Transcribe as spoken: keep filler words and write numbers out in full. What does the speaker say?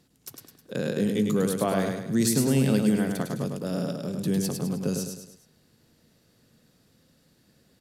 uh, engrossed by recently. Like you and I have talked about uh, doing something with this.